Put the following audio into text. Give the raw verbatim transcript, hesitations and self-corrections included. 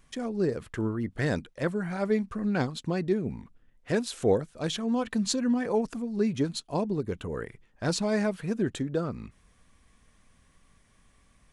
shall live to repent ever having pronounced my doom. Henceforth I shall not consider my oath of allegiance obligatory, as I have hitherto done.